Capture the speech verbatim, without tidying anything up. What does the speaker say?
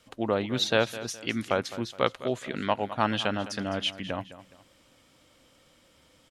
Bruder Youssef ist ebenfalls Fußballprofi und marokkanischer Nationalspieler.